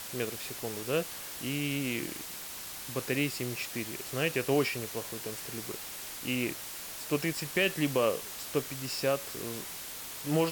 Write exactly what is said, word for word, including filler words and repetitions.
метров в секунду, да, и батарея семь и четыре. Знаете, это очень неплохой темп стрельбы. И сто тридцать пять, либо сто пятьдесят, может